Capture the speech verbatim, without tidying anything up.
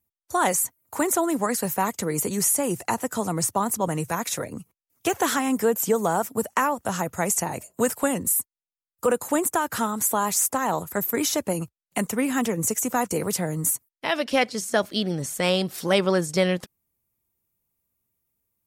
Plus, Quince only works with factories that use safe, ethical, and responsible manufacturing. Get the high-end goods you'll love without the high price tag with Quince. Go to quince.com slash style for free shipping and three sixty-five day returns. Ever catch yourself eating the same flavorless dinner? Th-